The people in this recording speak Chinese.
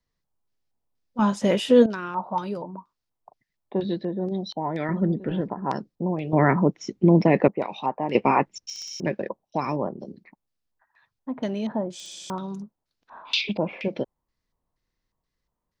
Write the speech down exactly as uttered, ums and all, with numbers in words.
哇塞，是拿黄油吗？对对对，就弄黄油，然后你不是把它弄一弄，然后挤弄在一个裱花袋里，把它挤那个有花纹的那种。那肯定很香。是的，是的。